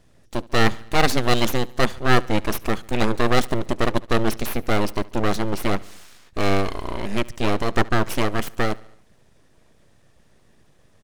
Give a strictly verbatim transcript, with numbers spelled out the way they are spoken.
Tota, kärsivällisyyttä vaatii, koska kyllähän tuo vastaanotto tarkoittaa myöskin sitä, että tulee sellaisia hetkiä tai tapauksia vastaan,